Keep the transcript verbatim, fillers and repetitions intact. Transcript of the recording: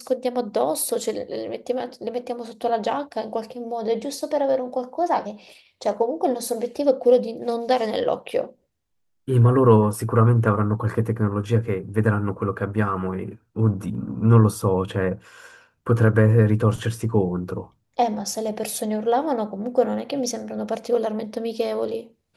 nascondiamo addosso, ce le, le mettiamo, le mettiamo sotto la giacca in qualche modo, è giusto per avere un qualcosa che, cioè comunque il nostro obiettivo è quello di non dare nell'occhio. Eh, ma loro sicuramente avranno qualche tecnologia che vedranno quello che abbiamo e, oddio, non lo so, cioè, potrebbe ritorcersi contro. Eh, ma se le persone urlavano, comunque non è che mi sembrano particolarmente amichevoli.